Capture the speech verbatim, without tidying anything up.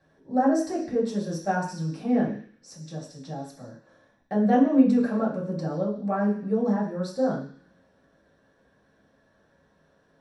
"Let us take pictures as fast as we can," suggested Jasper. "And then when we do come up with Adela, why, you'll have yours done."